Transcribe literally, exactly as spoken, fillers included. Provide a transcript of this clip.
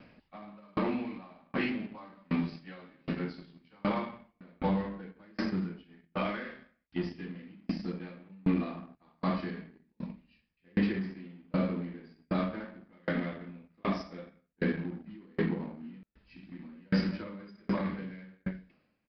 Drumul la primul parc industrial din județul Suceava, valoare de paisprezece hectare, este menit să dea drumul la afaceri economice. Și aici este invitată universitatea, cu care noi avem un cluster pentru bioeconomie și Primăria Suceava este partener